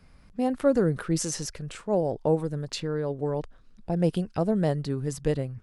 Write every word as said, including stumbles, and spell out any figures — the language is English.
Man further increases his control over the material world by making other men do his bidding.